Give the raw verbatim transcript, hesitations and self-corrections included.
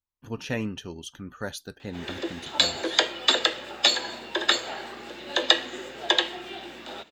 Or chain tools can press the pin back into place.